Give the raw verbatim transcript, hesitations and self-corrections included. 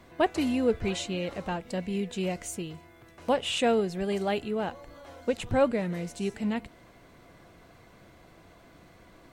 What do you appreciate about W G X C? What shows really light you up? Which programmers do you connect